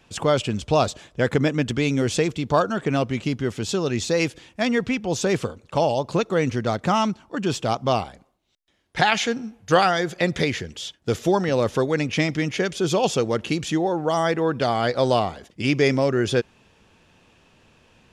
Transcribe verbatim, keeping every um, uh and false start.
questions. Plus, their commitment to being your safety partner can help you keep your facility safe and your people safer. Call click grainger dot com or just stop by. Passion, drive, and patience. The formula for winning championships is also what keeps your ride or die alive. eBay Motors has